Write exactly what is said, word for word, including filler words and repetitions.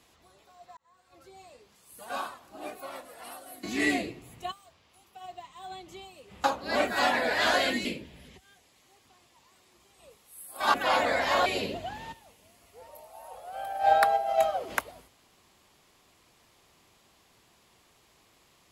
Stop wood fiber L N G! Stop wood fiber L N G! Stop wood fiber L N G! Stop fiber L N G!